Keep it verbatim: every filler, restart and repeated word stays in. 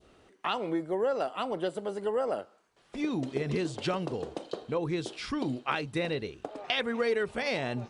I want to be a gorilla. I want to dress up as a gorilla. Few in his jungle know his true identity. Every Raider fan